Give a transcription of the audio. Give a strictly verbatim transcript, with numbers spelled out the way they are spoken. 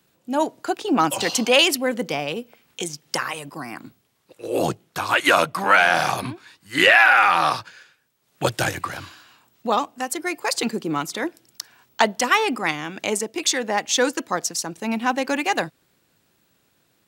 No, Cookie Monster. Oh. Today's word of the day is diagram. Oh, diagram. Mm-hmm. Yeah. What diagram? Well, that's a great question, Cookie Monster. A diagram is a picture that shows the parts of something and how they go together.